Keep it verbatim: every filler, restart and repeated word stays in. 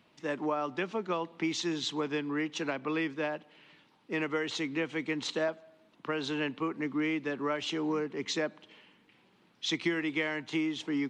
that while difficult, peace is within reach, and I believe that in a very significant step, President Putin agreed that Russia would accept security guarantees for Ukraine.